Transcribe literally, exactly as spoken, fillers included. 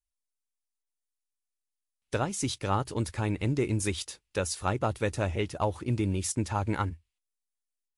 dreißig Grad und kein Ende in Sicht, das Freibadwetter hält auch in den nächsten Tagen an.